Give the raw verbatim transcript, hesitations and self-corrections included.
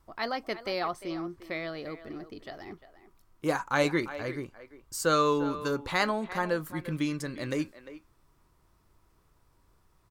I like that they all seem fairly open with each other. Yeah, I agree. I agree. So the panel kind of reconvenes, and, and they